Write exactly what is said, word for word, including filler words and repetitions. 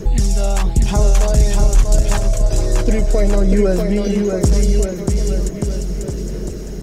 And uh, how about three point oh U S B, U S B, U S B.